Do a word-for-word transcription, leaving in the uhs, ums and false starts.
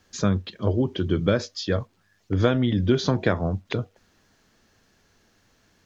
cinq route de Bastia, vingt mille deux cent quarante